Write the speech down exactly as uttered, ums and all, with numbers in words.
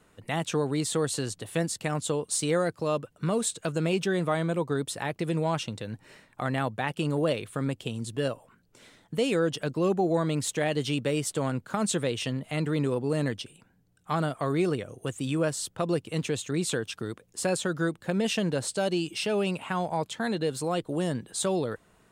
The Natural Resources Defense Council, Sierra Club, most of the major environmental groups active in Washington are now backing away from McCain's bill. They urge a global warming strategy based on conservation and renewable energy. Ana Aurelio with the U S Public Interest Research Group says her group commissioned a study showing how alternatives like wind, solar,